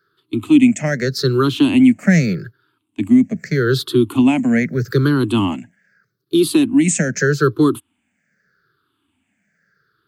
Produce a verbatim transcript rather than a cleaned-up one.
including targets in Russia and Ukraine. The group appears to collaborate with Gamaredon. E S A T researchers report